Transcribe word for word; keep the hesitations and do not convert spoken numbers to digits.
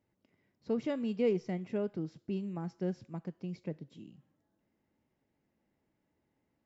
social media is central to Spin Master's marketing strategy